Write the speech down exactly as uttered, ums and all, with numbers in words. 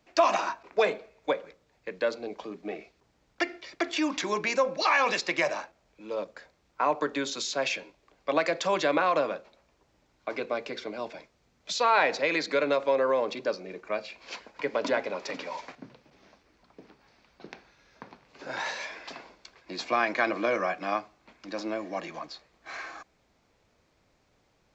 Donna! Wait, wait, wait. It doesn't include me. But, but you two will be the wildest together. Look, I'll produce a session. But like I told you, I'm out of it. I'll get my kicks from helping. Besides, Haley's good enough on her own. She doesn't need a crutch. Get my jacket, I'll take you home. He's flying kind of low right now. He doesn't know what he wants.